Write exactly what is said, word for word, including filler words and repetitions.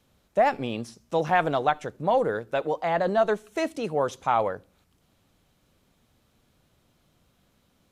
That means they'll have an electric motor that will add another fifty horsepower.